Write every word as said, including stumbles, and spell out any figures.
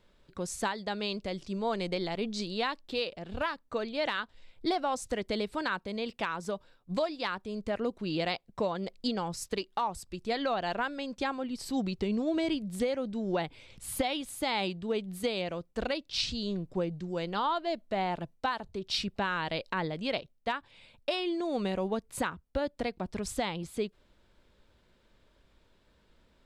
saldamente al timone della regia, che raccoglierà le vostre telefonate nel caso vogliate interloquire con i nostri ospiti. Allora rammentiamoli subito i numeri: zero due sei sei due zero tre cinque due nove per partecipare alla diretta e il numero WhatsApp tre quattro sei sei